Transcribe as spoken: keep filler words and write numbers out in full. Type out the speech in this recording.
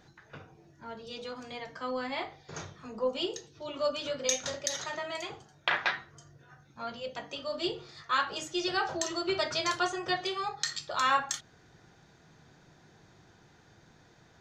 और ये जो हमने रखा हुआ है हम गोभी, फूल गोभी जो ग्रेट करके रखा था मैंने, और ये पत्ती गोभी। आप इसकी जगह फूल गोभी बच्चे ना पसंद करते हो तो आप